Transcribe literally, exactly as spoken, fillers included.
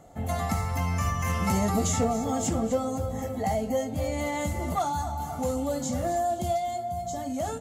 也不说冲动，来个电话，问问这脸上有。